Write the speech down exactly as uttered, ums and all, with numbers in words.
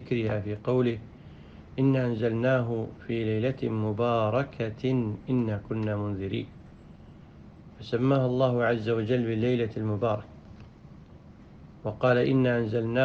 ذكرها في قوله إنا أنزلناه في ليلة مباركة إنا كنا منذرين، فسماها الله عز وجل بالليلة المباركة، وقال إنا أنزلناه